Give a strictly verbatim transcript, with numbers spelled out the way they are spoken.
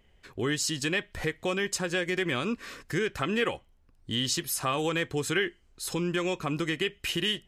올 시즌에 패권을 차지하게 되면 그 답례로 이십사 원의 보수를 손병호 감독에게 필히